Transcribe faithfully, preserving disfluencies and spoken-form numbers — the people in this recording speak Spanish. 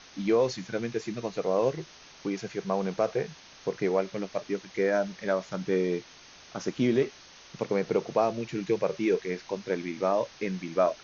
Y yo, sinceramente, siendo conservador, hubiese firmado un empate, porque igual con los partidos que quedan era bastante asequible, porque me preocupaba mucho el último partido, que es contra el Bilbao en Bilbao.